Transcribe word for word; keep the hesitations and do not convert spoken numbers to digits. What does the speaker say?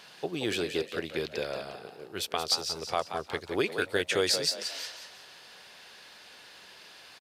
Well, we usually get pretty good uh, responses on the popcorn pick of the week, or great choices.